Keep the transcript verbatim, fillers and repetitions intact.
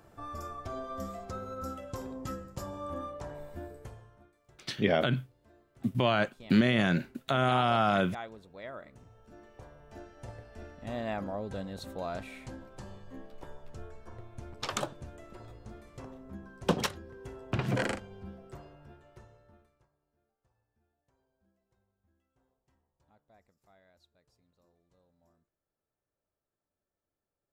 Yeah. Uh, but man, uh, what that guy was wearing an emerald in his flesh.